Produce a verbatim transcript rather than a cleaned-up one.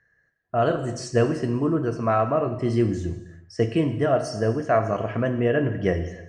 Ɣriɣ di tesdawit n Mulud At Mɛemmer n Tizi Wezzu, sakin ddiɣ ɣer tesdawit Ɛebderreḥman Mira n Bgayet.